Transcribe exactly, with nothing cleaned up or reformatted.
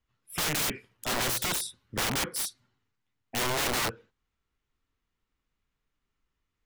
Frederick Augustus Roberts, and Mother